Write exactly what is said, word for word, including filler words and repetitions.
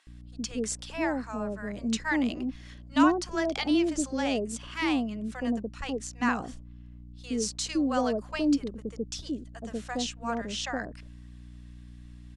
He takes care, however, in turning, not to let any of his legs hang in front of the pike's mouth. He is too well acquainted with the teeth of the freshwater shark.